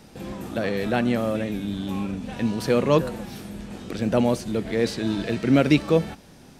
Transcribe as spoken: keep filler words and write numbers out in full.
El año en el Museo Rock presentamos lo que es el, el primer disco,